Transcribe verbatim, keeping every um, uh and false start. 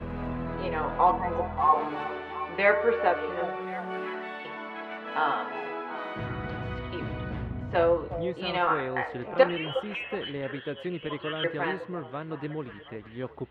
you know, all kinds of problems. Their perception is um, skewed. So, New South you know, Wales, il Premier insiste, le abitazioni pericolanti a Lismore vanno demolite, gli occupanti